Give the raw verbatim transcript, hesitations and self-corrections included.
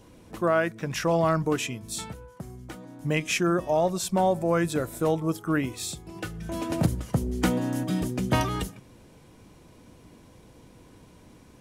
Ride control arm bushings. Make sure all the small voids are filled with grease.